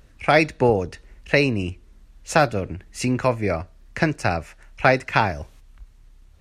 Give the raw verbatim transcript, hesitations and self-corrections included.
Rhaid bod, rheini, Sadwrn, sy'n cofio, cyntaf, rhaid cael.